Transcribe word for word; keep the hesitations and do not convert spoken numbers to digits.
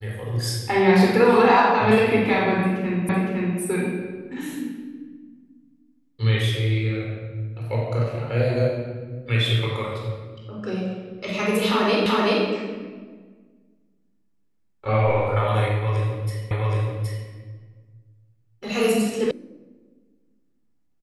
خالص. ايوه عشان كده والله قعدت اعمل لك ماشي. ريكاب واديك هنت اديك هنت سوري. ماشي، افكر في حاجة. ماشي، فكرت. اوكي. الحاجة دي حواليك حواليك. اه، حواليا حواليا حواليا. الحاجة دي بتتلبس.